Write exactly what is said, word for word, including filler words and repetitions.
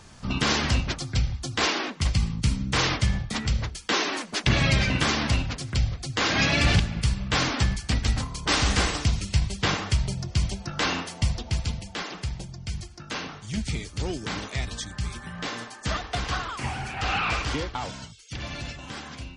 You can't roll with no attitude, baby. Get out.